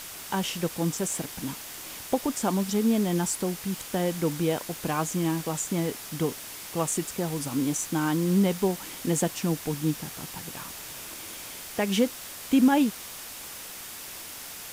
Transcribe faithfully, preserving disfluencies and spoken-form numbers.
až do konce srpna. Pokud samozřejmě nenastoupí v té době o prázdninách vlastně do klasického zaměstnání nebo nezačnou podnikat a tak dále. Takže ty mají